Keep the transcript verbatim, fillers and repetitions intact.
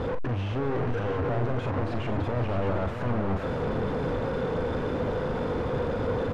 J'ai, euh, par exemple, sur Construction trois, j'arrive à la fin de mon...